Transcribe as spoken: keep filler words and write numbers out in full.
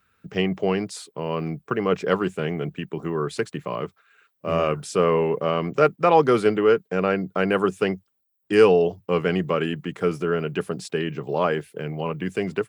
pain points on pretty much everything than people who are sixty-five. Uh, so um, that that all goes into it, and I I never think ill of anybody because they're in a different stage of life and want to do things differently.